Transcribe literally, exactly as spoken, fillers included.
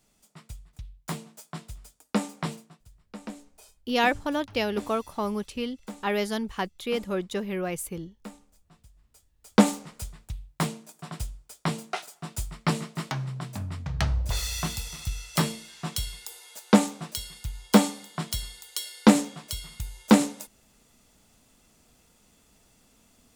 ইয়াৰ ফলত তেওঁলোকৰ খং উঠিল আৰু এজন ভাতৃয়ে ধৈৰ্য হেৰুৱাইছিল।